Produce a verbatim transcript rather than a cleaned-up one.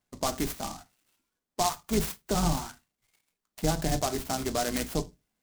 पाकिस्तान, पाकिस्तान क्या कहें पाकिस्तान के बारे में। एक सौ